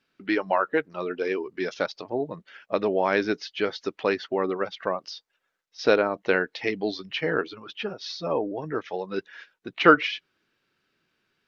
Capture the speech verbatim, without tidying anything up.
would be a market, another day it would be a festival, and otherwise it's just a place where the restaurants set out their tables and chairs. And it was just so wonderful. And the, the church